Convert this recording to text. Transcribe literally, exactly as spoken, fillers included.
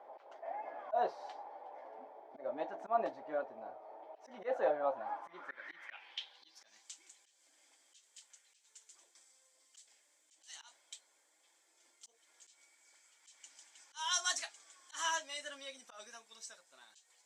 よし。なんかめっちゃつまんねえ実況やってんな。次ゲストやめますね。次っていうかいつかいつかね。ああマジか。ああメイドの宮城に爆弾殺したかったな。